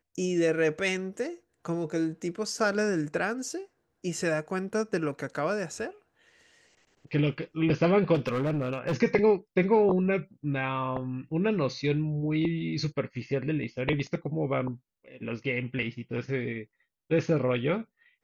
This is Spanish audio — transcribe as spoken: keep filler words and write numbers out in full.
y de repente como que el tipo sale del trance y se da cuenta de lo que acaba de hacer. Que lo que lo estaban controlando, ¿no? Es que tengo, tengo una, una, um, una noción muy superficial de la historia. He visto cómo van eh, los gameplays y todo ese, todo ese rollo.